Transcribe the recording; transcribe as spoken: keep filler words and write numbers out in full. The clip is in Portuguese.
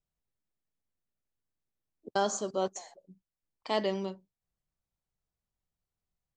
Nossa, eu boto. Caramba.